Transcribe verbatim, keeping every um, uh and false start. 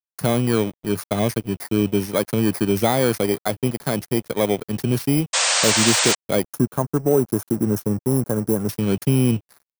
telling your, your spouse like your true des- like some of your true desires, like it, I think it kind of takes a level of intimacy. Like you just get like too comfortable, you just keep doing the same thing, kind of get in the same routine,